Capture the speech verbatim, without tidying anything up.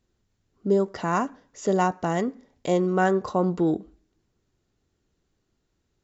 Milkha Sellapan and Mankombu